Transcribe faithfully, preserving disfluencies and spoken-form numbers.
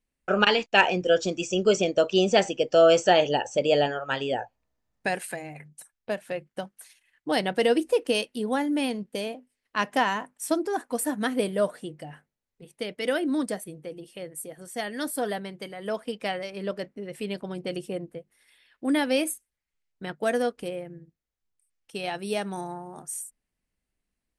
Normal está entre ochenta y cinco y ciento quince, así que todo esa es la, sería la normalidad. Perfecto, perfecto. Bueno, pero viste que igualmente acá son todas cosas más de lógica, ¿viste? Pero hay muchas inteligencias, o sea, no solamente la lógica de- es lo que te define como inteligente. Una vez me acuerdo que, que habíamos